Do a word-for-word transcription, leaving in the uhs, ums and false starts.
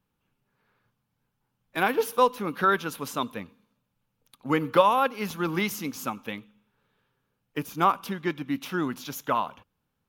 And I just felt to encourage us with something. When God is releasing something, it's not too good to be true, it's just God.